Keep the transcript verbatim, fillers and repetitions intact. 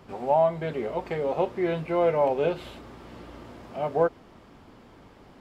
A long video. Okay, well, hope you enjoyed all this. I've worked